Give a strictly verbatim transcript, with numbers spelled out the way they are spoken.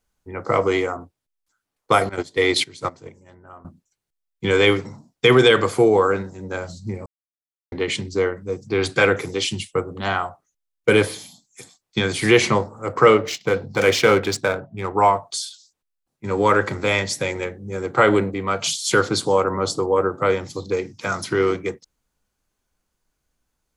you know, probably um, flagging those dates or something. And, um, you know, they they were there before and in the, you know, conditions there, there's better conditions for them now. But if, if, you know, the traditional approach that, that I showed, just that, you know, rocked, you know, water conveyance thing, that, you know, there probably wouldn't be much surface water. Most of the water would probably infiltrate down through and get